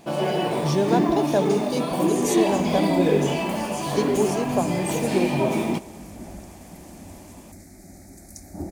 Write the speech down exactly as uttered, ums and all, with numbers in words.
Je m'apprête à voter pour l'excellent amendement déposé par Monsieur Leroy.